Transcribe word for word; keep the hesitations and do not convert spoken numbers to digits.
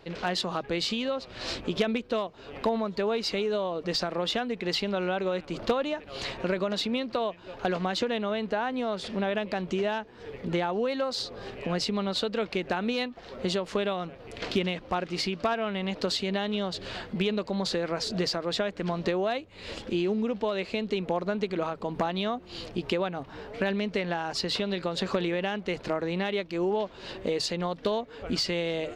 a esos apellidos y que han visto cómo Montevideo se ha ido desarrollando y creciendo a lo largo de esta historia. El reconocimiento a los mayores de noventa años, una gran cantidad de abuelos, como decimos nosotros, que también ellos fueron quienes participaron en estos cien años viendo cómo se desarrollaba este Montevideo, y un grupo de gente importante que los acompañó y que, bueno, realmente en la sesión del Consejo Deliberante extraordinaria que hubo eh, se notó y se